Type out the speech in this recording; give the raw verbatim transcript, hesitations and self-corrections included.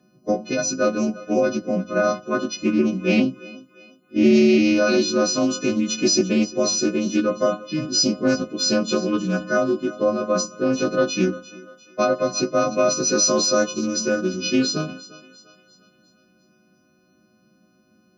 qualquer cidadão pode comprar, pode adquirir um bem, e a legislação nos permite que esse bem possa ser vendido a partir de cinquenta por cento de valor de mercado, o que torna bastante atrativo. Para participar, basta acessar o site do Ministério da Justiça,